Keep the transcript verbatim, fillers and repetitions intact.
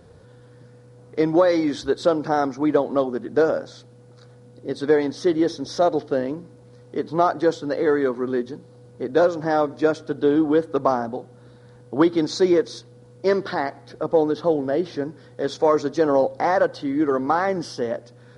in ways that sometimes we don't know that it does. It's a very insidious and subtle thing. It's not just in the area of religion. It doesn't have just to do with the Bible. We can see its impact upon this whole nation as far as a general attitude or mindset